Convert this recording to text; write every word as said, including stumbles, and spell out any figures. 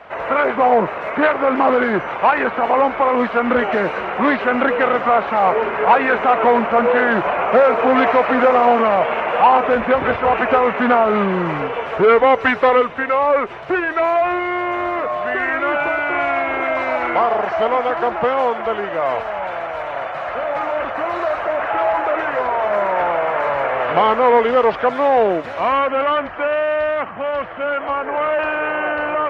tres dos, pierde el Madrid. Ahí está, balón para Luis Enrique. Luis Enrique retrasa. Ahí está Constantin. El público pide la hora. Atención que se va a pitar el final. Se va a pitar el final. ¡Final! ¡Final! Barcelona campeón de Liga. Manolo Oliveros, Camp Nou. Adelante, José Manuel.